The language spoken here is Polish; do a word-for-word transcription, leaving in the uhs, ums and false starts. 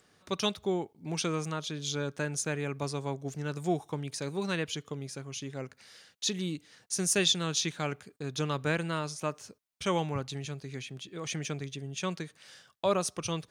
W początku muszę zaznaczyć, że ten serial bazował głównie na dwóch komiksach, dwóch najlepszych komiksach o She-Hulk, czyli Sensational She-Hulk Johna Byrna z lat przełomu lat dziewięćdziesiątych i osiemdziesiątych dziewięćdziesiątych oraz z początku